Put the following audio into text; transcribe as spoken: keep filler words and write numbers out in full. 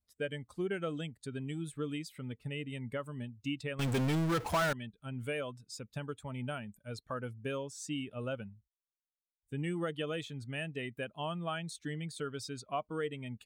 that included a link to the news release from the Canadian government detailing the new requirement unveiled September twenty-ninth as part of Bill C eleven. The new regulations mandate that online streaming services operating in